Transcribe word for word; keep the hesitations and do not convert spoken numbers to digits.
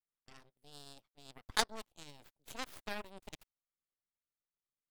Um, the, the Republic is just starting to